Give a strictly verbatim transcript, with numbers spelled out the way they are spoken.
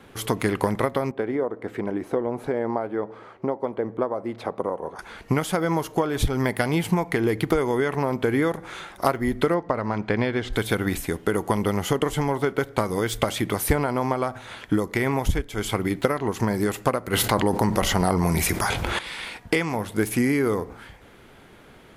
Puesto que el contrato anterior, que finalizó el once de mayo, no contemplaba dicha prórroga. No sabemos cuál es el mecanismo que el equipo de gobierno anterior arbitró para mantener este servicio, pero cuando nosotros hemos detectado esta situación anómala, lo que hemos hecho es arbitrar los medios para prestarlo con personal municipal. Hemos decidido